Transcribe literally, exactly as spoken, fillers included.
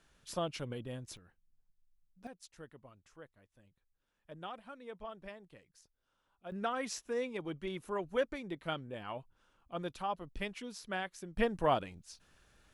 Sancho made answer, "That's trick upon trick, I think, and not honey upon pancakes. A nice thing it would be for a whipping to come now, on the top of pinches, smacks, and pin proddings."